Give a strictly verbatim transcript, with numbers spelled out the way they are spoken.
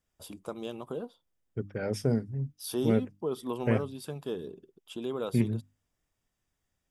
Brasil también, ¿no crees? ¿Qué te hace? Bueno, Sí, pues los números dicen que Chile y Brasil.